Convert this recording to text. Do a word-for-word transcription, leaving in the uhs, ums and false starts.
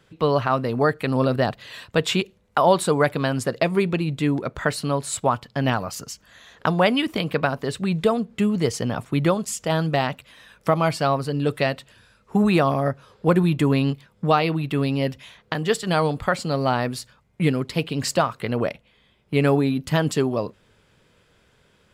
people, how they work and all of that. But she also recommends that everybody do a personal SWOT analysis. And when you think about this, we don't do this enough. We don't stand back from ourselves and look at who we are, what are we doing, why are we doing it, and just in our own personal lives, you know, taking stock in a way. You know, we tend to, well,